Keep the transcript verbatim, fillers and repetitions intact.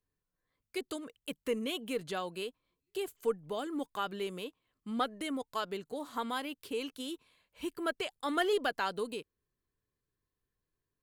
کہ تم اتنے گر جاؤ گے کہ فٹ بال مقابلے میں مدِ مقابل کو ہمارے کھیل کی حکمت عملی بتا دو گے۔